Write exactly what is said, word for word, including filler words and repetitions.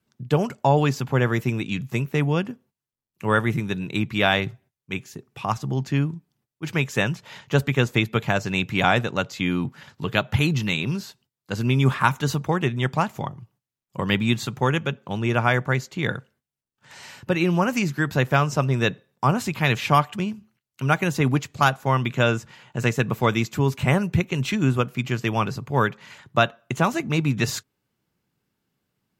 don't always support everything that you'd think they would, or everything that an A P I makes it possible to, which makes sense. Just because Facebook has an A P I that lets you look up page names doesn't mean you have to support it in your platform. Or maybe you'd support it, but only at a higher price tier. But in one of these groups, I found something that honestly kind of shocked me. I'm not going to say which platform because, as I said before, these tools can pick and choose what features they want to support. But it sounds like maybe this